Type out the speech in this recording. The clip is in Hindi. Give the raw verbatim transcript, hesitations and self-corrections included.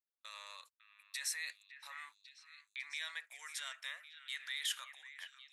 जैसे हम इंडिया में कोर्ट जाते हैं, ये देश का कोर्ट है,